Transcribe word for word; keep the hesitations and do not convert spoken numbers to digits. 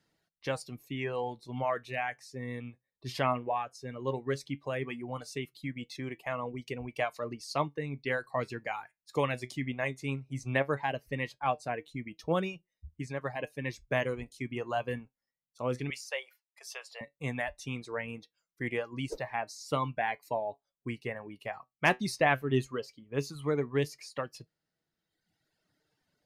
Justin Fields, Lamar Jackson, Deshaun Watson, a little risky play, but you want a safe Q B two to count on week in and week out for at least something, Derek Carr's your guy. He's going as a Q B nineteen. He's never had a finish outside of Q B twenty. He's never had a finish better than Q B eleven. It's always going to be safe, consistent in that teens range for you to at least to have some backfall week in and week out. Matthew Stafford is risky. This is where the risk starts to